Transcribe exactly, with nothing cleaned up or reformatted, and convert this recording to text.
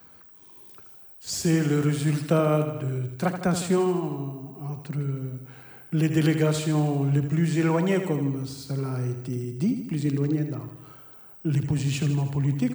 C'est le résultat de tractations entre les délégations les plus éloignées, comme cela a été dit, plus éloignées dans les positionnements politiques,